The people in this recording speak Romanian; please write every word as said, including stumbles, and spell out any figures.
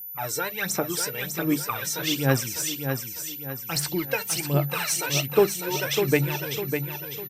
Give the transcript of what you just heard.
Azaria s-a dus înaintea lui Asa și i-a zis: ascultați-mă, Asa și toți Iuda și Beniamin,